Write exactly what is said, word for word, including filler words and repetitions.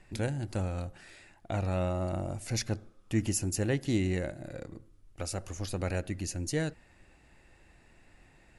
Da ara fresca tuiki sanzialeki rasa proposta barrea tuiki sanzia